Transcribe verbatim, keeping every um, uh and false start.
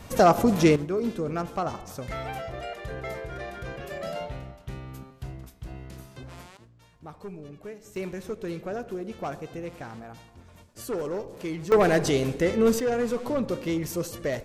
Stava fuggendo intorno al palazzo. Ma comunque sempre sotto le inquadrature di qualche telecamera. Solo che il giovane agente non si era reso conto che il sospetto